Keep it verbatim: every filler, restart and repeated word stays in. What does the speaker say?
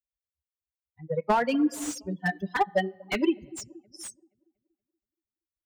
And the recordings will have to happen every ten seconds.